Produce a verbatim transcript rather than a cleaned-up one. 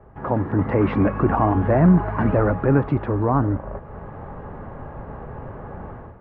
confrontation that could harm them and their ability to run.